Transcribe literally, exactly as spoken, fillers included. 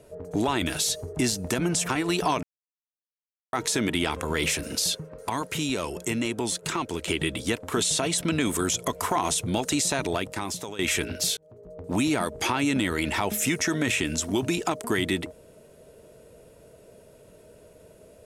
Linus is demonstrating highly automated proximity operations. R P O enables complicated yet precise maneuvers across multi-satellite constellations. We are pioneering how future missions will be upgraded